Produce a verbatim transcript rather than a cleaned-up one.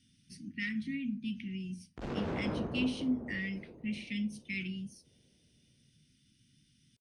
Graduate degrees in Education and Christian Studies.